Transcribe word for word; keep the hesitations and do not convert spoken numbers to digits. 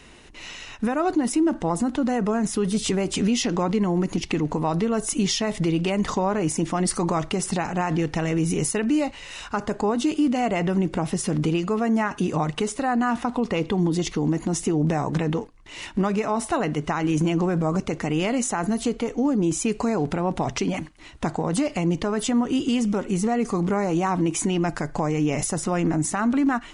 Verovatno je svima poznato da je Bojan Suđić već više godina umetnički rukovodilac i šef dirigent hora i simfonijskog orkestra Radio Televizije Srbije, a takođe i da je redovni profesor dirigovanja i orkestra na Fakultetu muzičke umetnosti u Beogradu. Mnoge ostale detalje iz njegove bogate karijere saznaćete u emisiji koja upravo počinje. Takođe, emitovaćemo i izbor iz velikog broja javnih snimaka koje je sa svojim ansamblima